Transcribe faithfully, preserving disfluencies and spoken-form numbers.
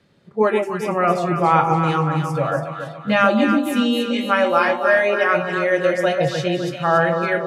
imported from somewhere else you bought on the online store. Now you can see in my library down here, there's like a shaped card here.